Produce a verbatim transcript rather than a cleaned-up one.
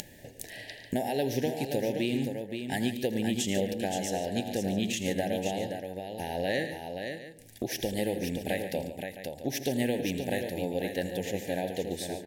No ale už roky to robím a nikto mi nič neodkázal, nikto mi nič nedaroval, ale už to nerobím preto. Už to nerobím preto, hovorí tento šofér autobusu.